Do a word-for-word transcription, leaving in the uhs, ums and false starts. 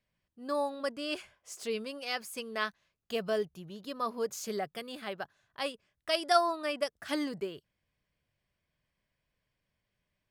ꯅꯣꯡꯃꯗꯤ streaming ꯑꯦꯞꯁꯤꯡꯅ cable T ꯚꯤꯒꯤ ꯃꯍꯨꯠ ꯁꯤꯜꯂꯛꯀꯅꯤ ꯍꯥꯏꯕ ꯑꯩ ꯀꯩꯗꯧꯉꯩꯗ ꯈꯜꯂꯨꯗꯦ꯫